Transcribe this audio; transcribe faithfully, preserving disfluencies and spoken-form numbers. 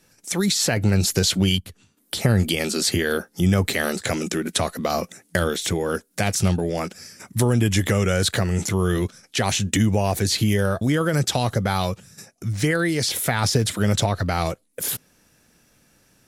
Three segments this week. Karen Gans is here. You know Karen's coming through to talk about Eras Tour. That's number one. Verinda Jagoda is coming through. Josh Duboff is here. We are going to talk about various facets. We're going to talk about